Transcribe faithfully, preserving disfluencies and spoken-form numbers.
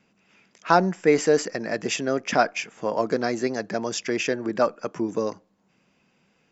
Han faces an additional charge for organising a demonstration without approval.